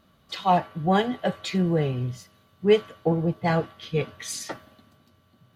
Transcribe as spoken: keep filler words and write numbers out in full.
Taught one of two ways: with or without kicks.